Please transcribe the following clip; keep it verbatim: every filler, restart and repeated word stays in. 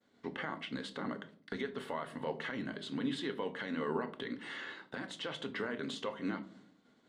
little pouch in their stomach. They get the fire from volcanoes, and when you see a volcano erupting, that's just a dragon stocking up.